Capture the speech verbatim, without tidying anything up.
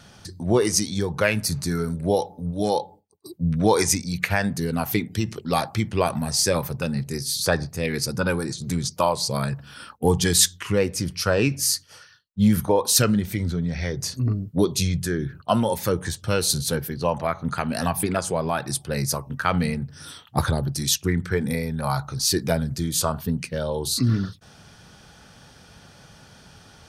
what is it you're going to do, and what what what is it you can do? And I think people like people like myself, I don't know if there's Sagittarius, I don't know whether it's to do with star sign or just creative traits. You've got so many things on your head. Mm. What do you do? I'm not a focused person. So for example, I can come in, and I think that's why I like this place. I can come in, I can either do screen printing or I can sit down and do something else. Mm.